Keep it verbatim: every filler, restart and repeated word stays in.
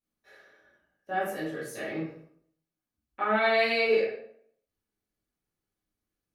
That's interesting. I